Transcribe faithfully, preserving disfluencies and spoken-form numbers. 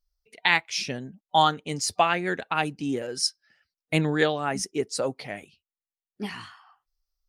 action on inspired ideas and realize it's okay.